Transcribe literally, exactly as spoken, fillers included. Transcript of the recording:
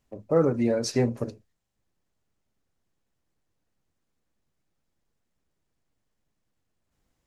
Todos los días, siempre.